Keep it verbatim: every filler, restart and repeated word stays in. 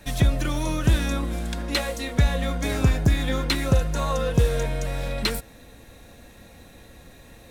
Чем дружим, я тебя любил и ты любила тоже.